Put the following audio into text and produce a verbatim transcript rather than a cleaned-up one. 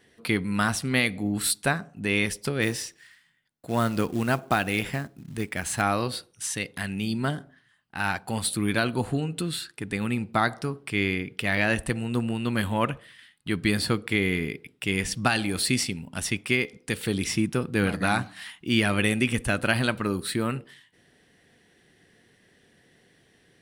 Lo que más me gusta de esto es cuando una pareja de casados se anima a construir algo juntos que tenga un impacto, que, que haga de este mundo un mundo mejor. Yo pienso que, que es valiosísimo. Así que te felicito de verdad. Okay. Y a Brendy, que está atrás en la producción.